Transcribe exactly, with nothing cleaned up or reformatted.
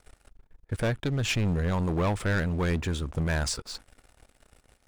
Effective machinery on the welfare and wages of the masses.